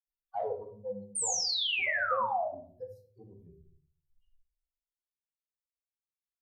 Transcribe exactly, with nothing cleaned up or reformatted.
aérodynamiquement pour atteindre des vitesses élevées.